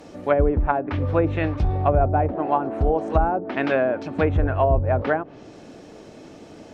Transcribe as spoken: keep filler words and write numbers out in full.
where we've had the completion of our basement one floor slab and the completion of our ground.